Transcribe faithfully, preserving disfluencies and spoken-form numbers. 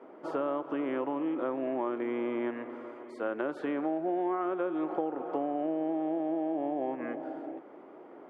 أساطير الأولين سنسمه على الخرطوم